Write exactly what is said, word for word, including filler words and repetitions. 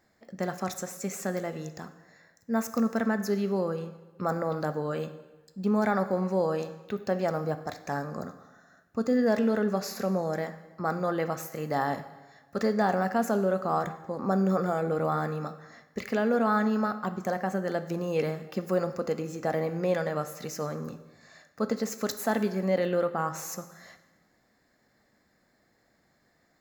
della forza stessa della vita. Nascono per mezzo di voi, ma non da voi. Dimorano con voi, tuttavia non vi appartengono. Potete dar loro il vostro amore, ma non le vostre idee. Potete dare una casa al loro corpo, ma non alla loro anima, perché la loro anima abita la casa dell'avvenire, che voi non potete visitare nemmeno nei vostri sogni. Potete sforzarvi di tenere il loro passo,